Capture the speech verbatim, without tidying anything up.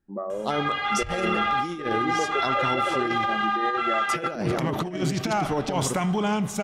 I'm ten years alcohol free today. Per curiosità, post ambulanza